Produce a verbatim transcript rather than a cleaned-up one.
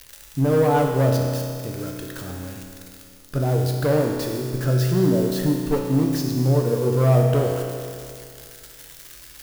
No, I wasn't, interrupted Conway. But I was going to, because he knows who put Meeks's mortar over our door.